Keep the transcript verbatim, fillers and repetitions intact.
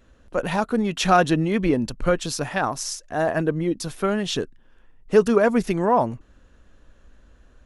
But how can you charge a Nubian to purchase a house and a mute to furnish it? He'll do everything wrong.